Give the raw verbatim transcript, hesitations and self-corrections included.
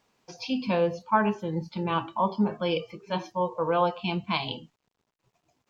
Tito's partisans to mount ultimately a successful guerrilla campaign.